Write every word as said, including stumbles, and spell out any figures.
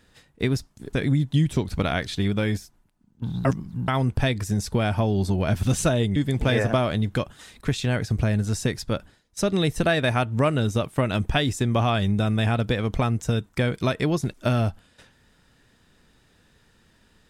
it was you talked about it actually with those round pegs in square holes or whatever they're saying, moving players yeah. about, and you've got Christian Eriksen playing as a six, but suddenly today they had runners up front and pace in behind, and they had a bit of a plan to go. Like it wasn't uh